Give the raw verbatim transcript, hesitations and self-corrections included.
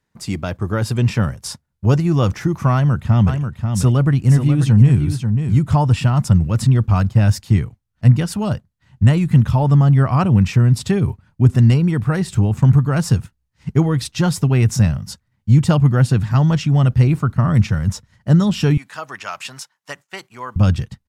To you by Progressive Insurance. Whether you love true crime or comedy, or comedy celebrity interviews, celebrity or, interviews news, or news, you call the shots on what's in your podcast queue. And guess what? Now you can call them on your auto insurance too with the Name Your Price tool from Progressive. It works just the way it sounds. You tell Progressive how much you want to pay for car insurance, and they'll show you coverage options that fit your budget.